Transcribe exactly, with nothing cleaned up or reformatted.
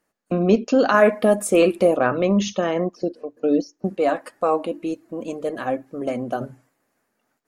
Im Mittelalter zählte Rammingstein zu den größten Bergbaugebieten in den Alpenländern.